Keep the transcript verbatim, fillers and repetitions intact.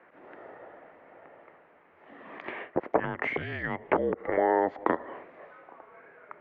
включи ютуб маска